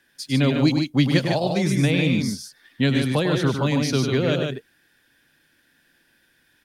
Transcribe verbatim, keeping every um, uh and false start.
You know, you know we, we, we get, get all these names, names. You know, these players who are playing so good.